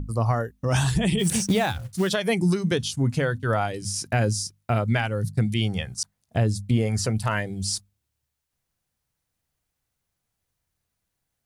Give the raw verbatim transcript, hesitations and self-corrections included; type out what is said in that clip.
the heart, right? Yeah. Which I think Lubitsch would characterize as a matter of convenience, as being sometimes